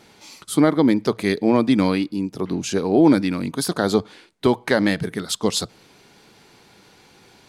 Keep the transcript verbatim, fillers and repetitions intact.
su un argomento che uno di noi introduce, o una di noi. In questo caso tocca a me, perché la scorsa